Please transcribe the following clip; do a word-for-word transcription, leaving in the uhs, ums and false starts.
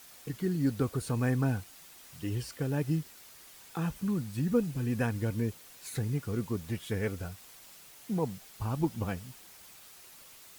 कारगिल युद्धको समयमा देशका लागि आफ्नो जीवन बलिदान गर्ने सैनिकहरूको दृश्य हेर्दा म भावुक भएँ।